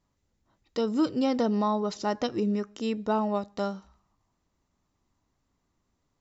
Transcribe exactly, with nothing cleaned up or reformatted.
the road near the mall was flooded with milky brown water